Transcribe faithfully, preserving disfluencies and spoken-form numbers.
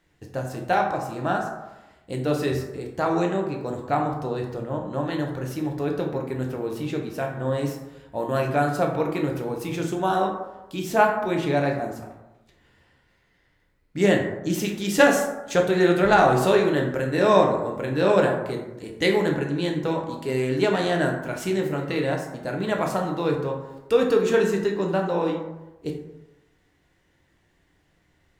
estas etapas y demás. Entonces está bueno que conozcamos todo esto, ¿no? No menospreciemos todo esto porque nuestro bolsillo quizás no es o no alcanza, porque nuestro bolsillo sumado quizás puede llegar a alcanzar. Bien, y si quizás yo estoy del otro lado y soy un emprendedor o emprendedora que tengo un emprendimiento y que el día de mañana trasciende fronteras y termina pasando todo esto, todo esto que yo les estoy contando hoy es